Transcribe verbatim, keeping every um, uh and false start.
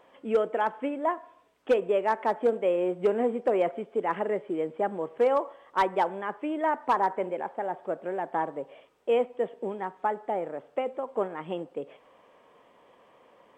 y otra fila que llega casi donde es, yo no sé si todavía existirá a Residencia Morfeo, allá una fila para atender hasta las cuatro de la tarde. Esto es una falta de respeto con la gente.